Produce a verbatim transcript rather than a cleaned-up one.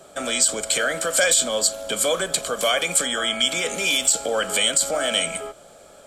Families with caring professionals devoted to providing for your immediate needs or advanced planning.